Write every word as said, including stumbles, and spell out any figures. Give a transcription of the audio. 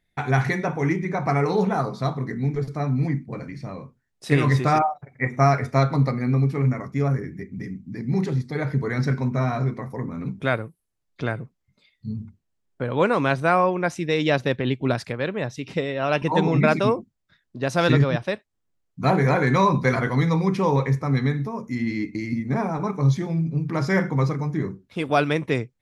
la agenda política para los dos lados, ¿ah? Porque el mundo está muy polarizado. Creo Sí, que sí, está, sí. está, está contaminando mucho las narrativas de, de- de- de muchas historias que podrían ser contadas de otra forma, ¿no? Claro, claro. Mm. Pero bueno, me has dado unas ideas de películas que verme, así que ahora que Oh, tengo un buenísimo. rato, ya sabes lo Sí, que voy a sí. hacer. Dale, dale, no, te la recomiendo mucho esta Memento y, y nada, Marcos, ha sido un, un placer conversar contigo. Igualmente.